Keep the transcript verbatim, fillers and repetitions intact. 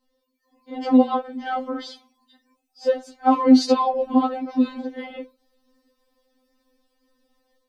Into loving numbers, since our installment includes the name.